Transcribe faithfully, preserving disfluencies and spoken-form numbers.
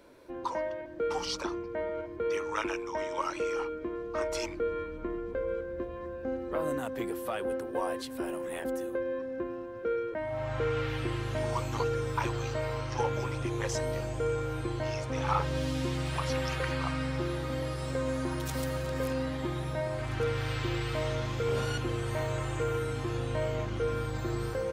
Cut. Pushed out. They rather know you are here. And him. Rather not pick a fight with the Watch if I don't have to. You will not. I will. You are only the messenger. He is the heart. What's it keeping up?